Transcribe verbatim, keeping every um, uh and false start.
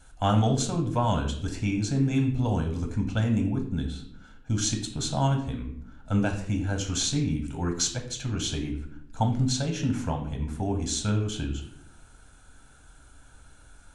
I am also advised that he is in the employ of the complaining witness, who sits beside him, and that he has received or expects to receive compensation from him for his services.